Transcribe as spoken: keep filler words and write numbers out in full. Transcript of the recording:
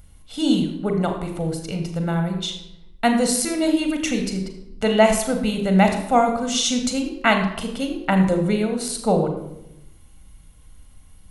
He would not be forced into the marriage, and the sooner he retreated, the less would be the metaphorical shooting and kicking and the real scorn.